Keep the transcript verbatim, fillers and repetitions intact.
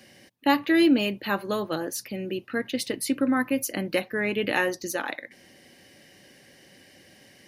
Factory-made pavlovas can be purchased at supermarkets and decorated as desired.